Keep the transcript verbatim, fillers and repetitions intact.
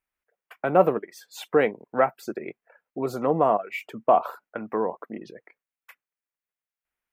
Another release, Spring Rhapsody, was an homage to Bach and Baroque music.